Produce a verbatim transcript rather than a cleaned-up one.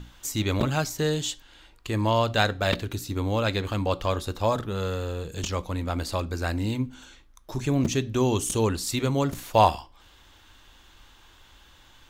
سی بمول هستش که ما در بیت ترک سی بمول اگر بخوایم با تار و ستار اجرا کنیم و مثال بزنیم، کوکمون میشه دو سل سی بمول فا.